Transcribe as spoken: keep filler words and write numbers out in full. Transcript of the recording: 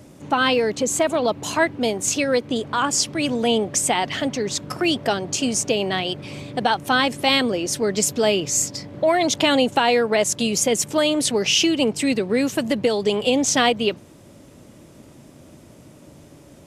Fire to several apartments here at the Osprey Links at Hunters Creek on Tuesday night. About five families were displaced. Orange County Fire Rescue says flames were shooting through the roof of the building inside the apartment.